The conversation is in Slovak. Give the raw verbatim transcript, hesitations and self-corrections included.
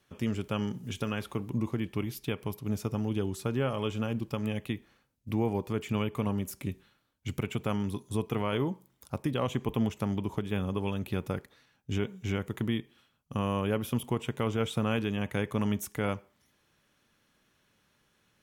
tým, že tam, že tam najskôr budú chodiť turisti a postupne sa tam ľudia usadia, ale že nájdu tam nejaký dôvod, väčšinou ekonomicky, že prečo tam zotrvajú a tí ďalší potom už tam budú chodiť aj na dovolenky a tak. Že, že ako keby, uh, ja by som skôr čakal, že až sa nájde nejaká ekonomická